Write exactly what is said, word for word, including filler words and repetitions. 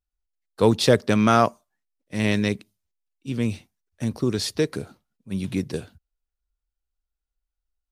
Go check them out. And they even include a sticker when you get the